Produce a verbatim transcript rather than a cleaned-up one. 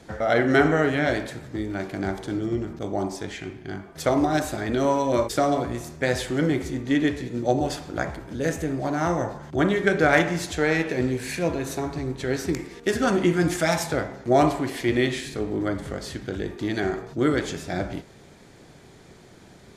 I remember, yeah, it took me like an afternoon, the one session, yeah. Thomas, I know some of his best remix, he did it in almost like less than one hour. When you got the idea straight and you feel there's something interesting, it's going even faster. Once we finished, so we went for a super late dinner, we were just happy.